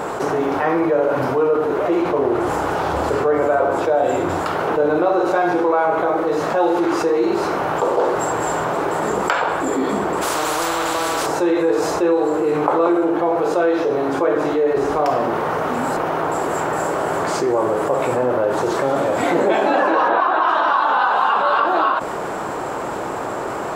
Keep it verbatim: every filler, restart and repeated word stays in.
the anger and will of the people to bring about change. Then another tangible outcome is healthy seas. I see this still in global conversation in twenty years' time. See one of the fucking innovators, can't you?